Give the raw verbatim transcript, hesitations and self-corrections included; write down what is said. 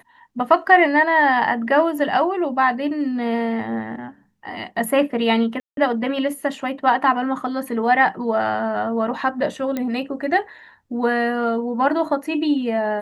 بفكر ان انا اتجوز الاول وبعدين آه، اسافر يعني كده. قدامي لسه شوية وقت عبال ما اخلص الورق و- واروح ابدأ شغل هناك وكده. و- وبرضه خطيبي